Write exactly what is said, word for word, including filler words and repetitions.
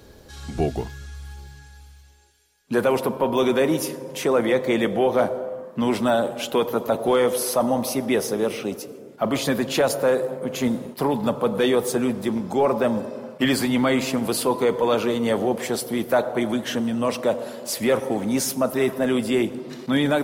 Богу. Для того, чтобы поблагодарить человека или Бога, нужно что-то такое в самом себе совершить. Обычно это часто очень трудно поддается людям гордым или занимающим высокое положение в обществе и так привыкшим немножко сверху вниз смотреть на людей. Но иногда